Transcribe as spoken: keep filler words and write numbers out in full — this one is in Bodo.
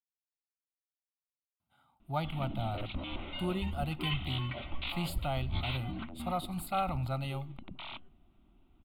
व्हाइट वाटार, टुरिं आरो केम्पिं, फ्रीस्टाइल आरो सरासनस्रा रंजानायाव